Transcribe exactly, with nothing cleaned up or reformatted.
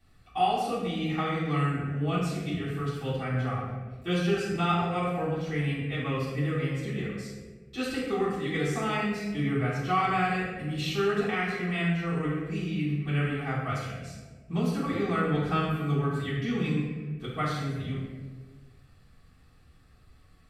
Also be how you learn once you get your first full-time job. There's just not a lot of formal training at most video game studios. Just take the work that you get assigned, do your best job at it, and be sure to ask your manager or your lead whenever you have questions. Most of what you learn will come from the work that you're doing, the questions that you